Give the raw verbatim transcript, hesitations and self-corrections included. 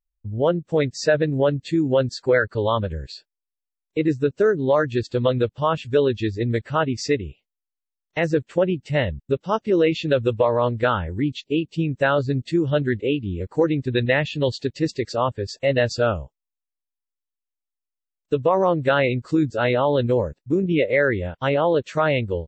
one point seven one two one square kilometers. It is the third largest among the posh villages in Makati City. As of twenty ten, the population of the barangay reached eighteen thousand two hundred eighty according to the National Statistics Office N S O. The barangay includes Ayala North, Buendia area, Ayala Triangle,